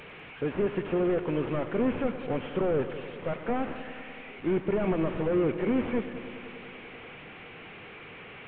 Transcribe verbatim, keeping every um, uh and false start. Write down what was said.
То есть, если человеку нужна крыша, он строит каркас и прямо на своей крыше